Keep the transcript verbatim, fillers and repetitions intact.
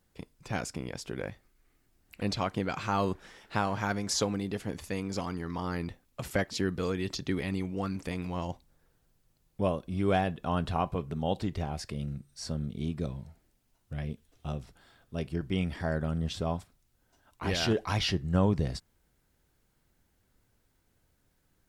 tasking yesterday and talking about how how having so many different things on your mind affects your ability to do any one thing well. Well, you add on top of the multitasking some ego, right? Of like you're being hard on yourself. I yeah. should I should know this.